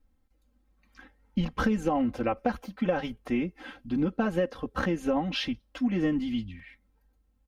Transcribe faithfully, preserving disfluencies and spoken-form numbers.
Il présente la particularité de ne pas être présent chez tous les individus.